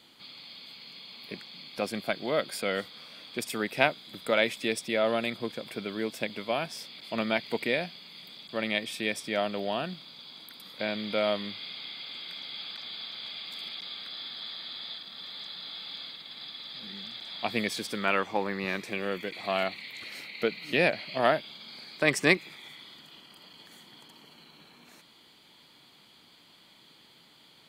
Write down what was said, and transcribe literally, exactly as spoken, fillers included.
it does in fact work. So just to recap, we've got H D S D R running hooked up to the Realtek device on a MacBook Air, running H D S D R under Wine, and um, I think it's just a matter of holding the antenna a bit higher. But yeah, alright. Thanks, Nick.